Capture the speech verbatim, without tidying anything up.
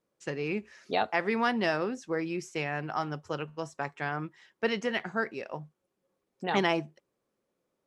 city. Yep. Everyone knows where you stand on the political spectrum, but it didn't hurt you. No. And I